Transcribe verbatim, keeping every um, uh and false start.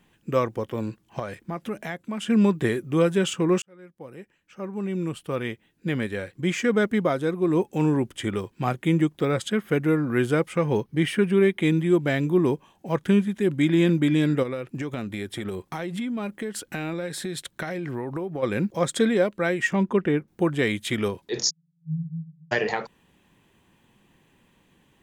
দরপতন হয়। মাত্র এক মাসের মধ্যে দু হাজার ষোলো সালের পরে সর্বনিম্ন স্তরে নেমে যায়। বিশ্বব্যাপী বাজারগুলো অনুরূপ ছিল। মার্কিন যুক্তরাষ্ট্রের ফেডারেল রিজার্ভ সহ বিশ্বজুড়ে কেন্দ্রীয় ব্যাংকগুলো অর্থনীতিতে বিলিয়ন বিলিয়ন ডলার যোগান দিয়েছিল। আইজি মার্কেটস অ্যানালাইসিস্ট কাইল রোডো বলেন, অস্ট্রেলিয়া প্রায় সংকটের পর্যায়ে ছিল।